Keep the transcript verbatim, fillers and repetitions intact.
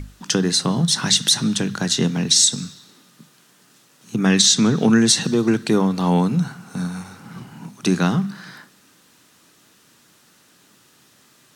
육 절에서 사십삼 절까지의 말씀, 이 말씀을 오늘 새벽을 깨어 나온 우리가